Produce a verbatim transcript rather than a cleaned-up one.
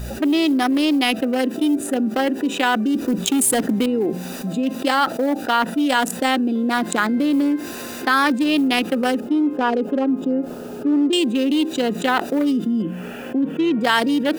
अपने नवे नैटवर्किंग संपर्क शा भी पूछी सकते हो जे क्या वो काफ़ी आस्ते मिलना चाहते हैं तां जे नैटवर्किंग कार्यक्रम च तुंदी जेड़ी चर्चा होई ही उसी जारी रख